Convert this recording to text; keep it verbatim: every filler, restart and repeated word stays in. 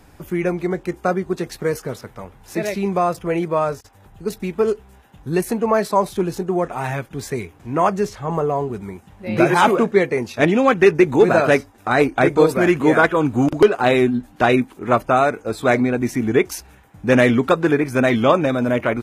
Freedom कि मैं कितना भी कुछ एक्सप्रेस कर सकता हूँ. Sixteen bars, twenty bars, because people listen to my songs to listen to what I have to say, not just hum along with me. They that have to pay attention. And you know what? They they go with back. Us. Like I I they personally go back, go yeah. back on Google. I type Raftaar uh, Swag Mera Desi lyrics. Then I look up the lyrics. Then I learn them, and then I try to